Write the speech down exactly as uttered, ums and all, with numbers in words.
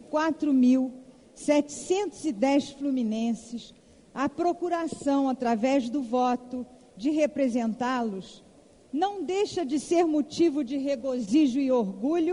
quatro mil setecentos e dez fluminenses a procuração, através do voto, de representá-los, não deixa de ser motivo de regozijo e orgulho